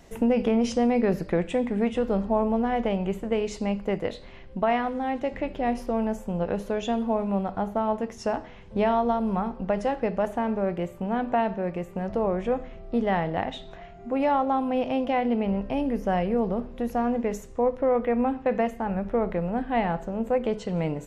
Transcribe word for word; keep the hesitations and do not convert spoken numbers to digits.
Genişleme gözükür çünkü vücudun hormonal dengesi değişmektedir. Bayanlarda kırk yaş sonrasında östrojen hormonu azaldıkça yağlanma bacak ve basen bölgesinden bel bölgesine doğru ilerler. Bu yağlanmayı engellemenin en güzel yolu düzenli bir spor programı ve beslenme programını hayatınıza geçirmeniz.